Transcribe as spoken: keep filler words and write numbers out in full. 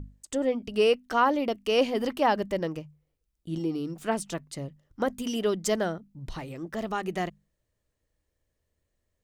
ರೆಸ್ಟೋರೆಂಟ್‌ಗೆ ಕಾಲಿಡಕ್ಕೆ ಹೆದ್ರಿಕೆ ಆಗತ್ತೆ ನಂಗೆ. ಇಲ್ಲಿನ್ ಇನ್ಫ್ರಾಸ್ಟ್ರಕ್ಚರ್ ಮತ್ ಇಲ್ಲಿರೋ ಜನ ಭಯಂಕರವಾಗಿದಾರೆ.